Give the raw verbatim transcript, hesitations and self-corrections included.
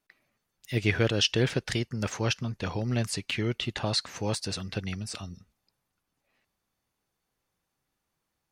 Er gehört als stellvertretender Vorstand der Homeland Security Task Force des Unternehmens an.